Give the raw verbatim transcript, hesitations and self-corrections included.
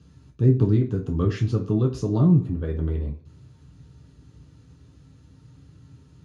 They believe that the motions of the lips alone convey the meaning.